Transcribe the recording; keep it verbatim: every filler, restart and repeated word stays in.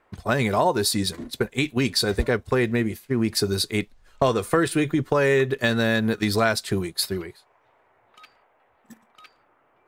playing it all this season. It's been eight weeks. I think I've played maybe three weeks of this eight. Oh, the first week we played, and then these last two weeks, three weeks.